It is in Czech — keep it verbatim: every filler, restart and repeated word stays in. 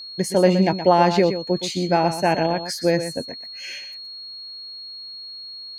kdy se leží na pláži, odpočívá se a relaxuje se. Tak